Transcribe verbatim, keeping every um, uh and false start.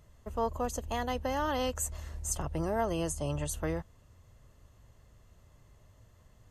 full course of antibiotics. Stopping early is dangerous for your